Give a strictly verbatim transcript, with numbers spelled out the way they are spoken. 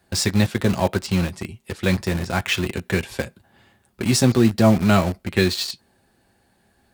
a significant opportunity if LinkedIn is actually a good fit. But you simply don't know because